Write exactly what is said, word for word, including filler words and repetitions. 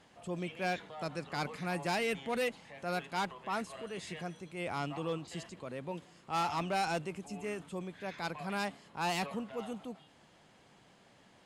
শ্রমিকরা তাদের কারখানায় যায়, এরপরে তারা কাঠ পাঞ্চ করে সেখান থেকে আন্দোলন সৃষ্টি করে। এবং আমরা দেখেছি যে শ্রমিকরা কারখানায় এখন পর্যন্ত